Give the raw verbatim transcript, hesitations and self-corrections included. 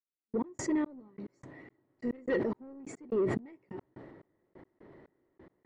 once in our lives to visit the holy city of Mecca.